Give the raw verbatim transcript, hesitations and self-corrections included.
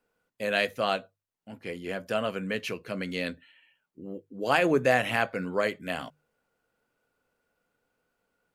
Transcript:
And I thought, okay, you have Donovan Mitchell coming in. Why would that happen right now?